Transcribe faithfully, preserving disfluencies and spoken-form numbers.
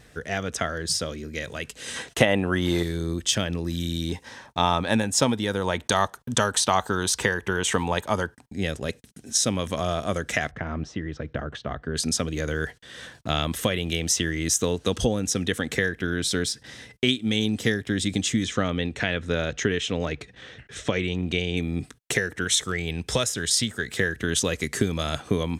avatars, so you'll get like Ken, Ryu, Chun-Li, um, and then some of the other like Dark Darkstalkers characters from like other, you know, like some of uh, other Capcom series like Darkstalkers and some of the other um, fighting game series. They'll they'll pull in some different characters. There's eight main characters you can choose from in kind of the traditional like fighting game character screen. Plus there's secret characters like Akuma, who I'm